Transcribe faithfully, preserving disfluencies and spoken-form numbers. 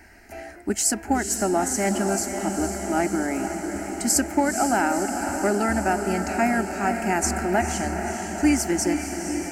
which supports the Los Angeles Public Library. To support Aloud or learn about the entire podcast collection, please visit